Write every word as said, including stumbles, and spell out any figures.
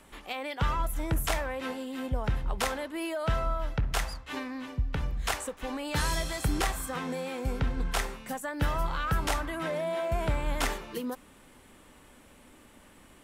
And in all sincerity, Lord, I wanna be yours. mm. So pull me out of this mess I'm in, cause I know I'm wandering. Leave my